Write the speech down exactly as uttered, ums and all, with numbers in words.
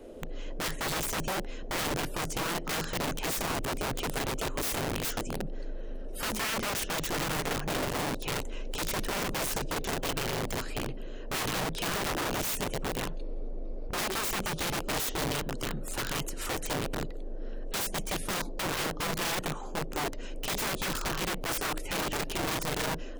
وقتی رسیدیم برای فاتحه آخرین کسانی بودیم که وارد حسینیه شدیم. فاتحه داشت و جلو را راهنمایی میکرد که چطور با ساکت را ببریم داخل و هم که حالا ایستاده بودم. با کسی دیگری آشنا نبودم، فقط فاطمه بود. از اتفاق او هم آنقدر خوب بود که تا که خواهر بزرگتری را که ندارم